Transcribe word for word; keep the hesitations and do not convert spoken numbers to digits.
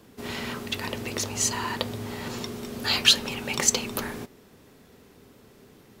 which kind of makes me sad. I actually made a mixtape for